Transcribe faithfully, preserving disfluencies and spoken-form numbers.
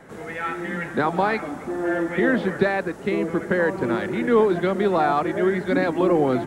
Now, Mike, here's a dad that came prepared tonight. He knew it was going to be loud. He knew he was going to have little ones.